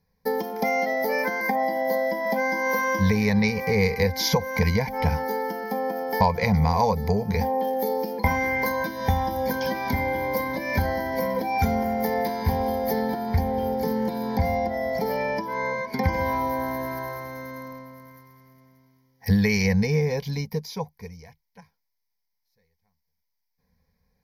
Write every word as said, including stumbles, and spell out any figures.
Leni är ett sockerhjärta av Emma Adbåge. Leni är ett litet sockerhjärta.